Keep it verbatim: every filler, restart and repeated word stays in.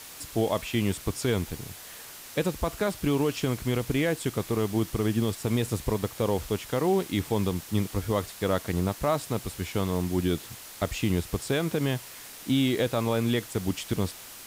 по общению с пациентами. Этот подкаст приурочен к мероприятию, которое будет проведено совместно с продокторов точка ру и фондом профилактики рака «Не напрасно», посвященным будет общению с пациентами. И эта онлайн-лекция будет четырнадцатого